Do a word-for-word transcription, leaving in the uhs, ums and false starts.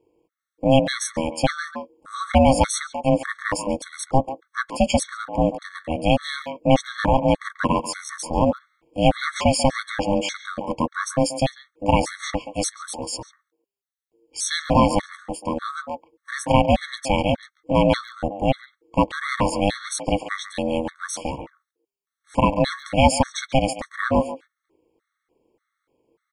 Здравствуйте. Организация инфракрасный телескоп оптического пункта наблюдения международной корпорации «Заслон», являвшейся надежным щитом от опасностей, грозивших из космоса. Семь лазерных установок раздробили метеорит на мелкую пыль, которая развеялась при вхождении в атмосферу. Фрагмент весом четыреста граммов